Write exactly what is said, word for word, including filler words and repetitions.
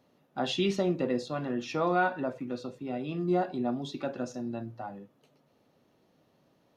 Allí se interesó en el yoga, la filosofía india y la música trascendental.